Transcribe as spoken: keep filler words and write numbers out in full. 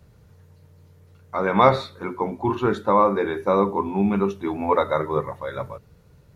Además, el concurso estaba aderezado con números de humor a cargo de Rafaela Pal.